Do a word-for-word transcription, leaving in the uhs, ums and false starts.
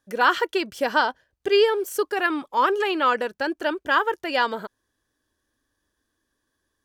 ग्राहकेभ्यः प्रियं सुकरम् online order तन्त्रं प्रावर्तयामः।